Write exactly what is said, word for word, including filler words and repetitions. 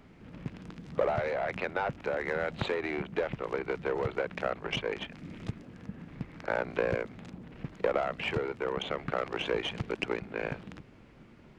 But I, I cannot, I cannot say to you definitely that there was that conversation. And uh, yet I'm sure that there was some conversation between uh,